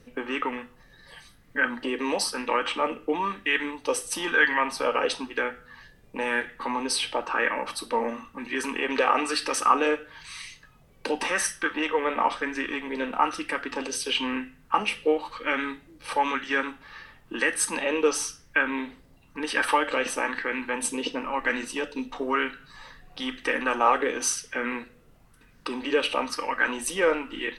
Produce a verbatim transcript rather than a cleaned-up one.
Bewegung ähm, geben muss in Deutschland, um eben das Ziel irgendwann zu erreichen, wieder eine kommunistische Partei aufzubauen. Und wir sind eben der Ansicht, dass alle Protestbewegungen, auch wenn sie irgendwie einen antikapitalistischen Anspruch ähm, formulieren, letzten Endes ähm, nicht erfolgreich sein können, wenn es nicht einen organisierten Pol gibt, der in der Lage ist, ähm, den Widerstand zu organisieren, die